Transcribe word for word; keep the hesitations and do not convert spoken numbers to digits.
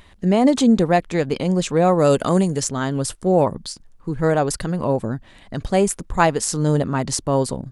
The managing director of the English Railroad owning this line was Forbes, who heard I was coming over, and placed the private saloon at my disposal.